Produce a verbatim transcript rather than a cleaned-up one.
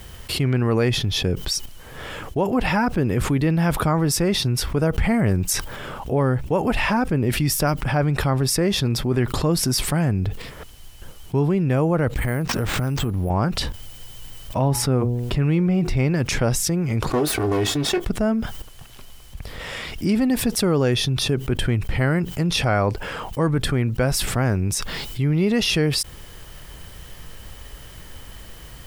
human relationships. What would happen if we didn't have conversations with our parents? Or what would happen if you stopped having conversations with your closest friend? Will we know what our parents or friends would want? Also, can we maintain a trusting and close relationship with them? Even if it's a relationship between parent and child or between best friends, you need to share